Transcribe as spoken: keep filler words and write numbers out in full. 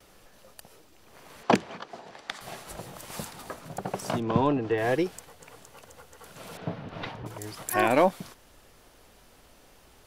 Simone and Daddy. Here's the paddle.